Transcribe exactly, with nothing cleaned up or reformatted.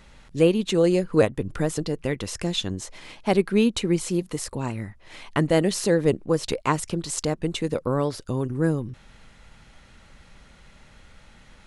Lady Julia, who had been present at their discussions, had agreed to receive the squire, and then a servant was to ask him to step into the Earl's own room.